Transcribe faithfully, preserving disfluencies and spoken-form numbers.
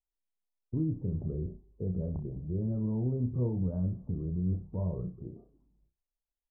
Recently, it has been given a role in programs to reduce poverty.